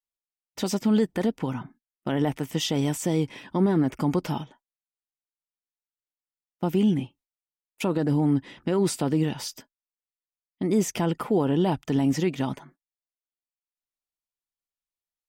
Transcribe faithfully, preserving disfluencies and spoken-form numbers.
Trots att hon litade på dem var det lätt att försäga sig om ämnet kom på tal. Vad vill ni? Frågade hon med ostadig röst. En iskall kår löpte längs ryggraden.